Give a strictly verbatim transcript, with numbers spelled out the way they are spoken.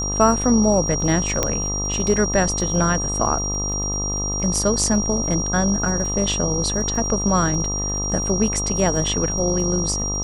Far from morbid naturally, she did her best to deny the thought. And so simple and unartificial was her type of mind that for weeks together she would wholly lose it.